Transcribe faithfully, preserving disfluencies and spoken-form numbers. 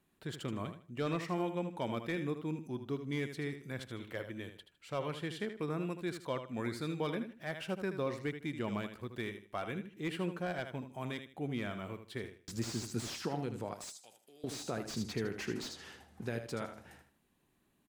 যথেষ্ট নয়, জনসমাগম কমাতে নতুন উদ্যোগ নিয়েছে ন্যাশনাল ক্যাবিনেট। সভা শেষে প্রধানমন্ত্রী স্কট মরিসন বলেন, একসাথে দশ ব্যক্তি জমায়েত হতে পারেন, এ সংখ্যা এখন অনেক কমিয়ে আনা হচ্ছে। This is the strong advice of all states and territories that uh,